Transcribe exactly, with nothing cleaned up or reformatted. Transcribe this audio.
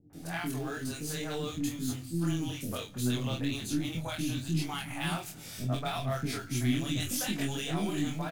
afterwards and say hello to some friendly folks. They would love to answer any questions that you might have about our church family. And secondly, I want to invite